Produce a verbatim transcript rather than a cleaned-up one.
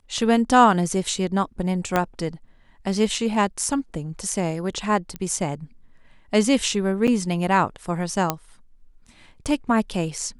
She went on as if she had not been interrupted, as if she had something to say which had to be said, as if she were reasoning it out for herself. "Take my case.